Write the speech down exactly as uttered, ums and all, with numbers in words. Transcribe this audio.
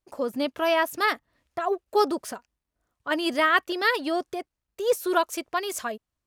खोज्ने प्रयासमा टाउको दुख्छ अनि रातिमा यो त्यति सुरक्षित पनि छैन।